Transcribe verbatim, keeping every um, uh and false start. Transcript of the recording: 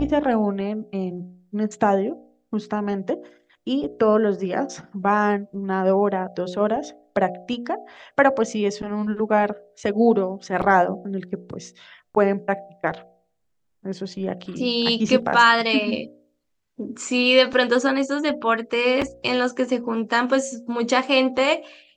y se reúnen en un estadio, justamente, y todos los días van una hora, dos horas, practican, pero pues sí es en un lugar seguro, cerrado, en el que pues pueden practicar. Eso sí, aquí, Sí, aquí sí qué pasa. padre. Sí, de pronto son estos deportes en los que se juntan pues mucha gente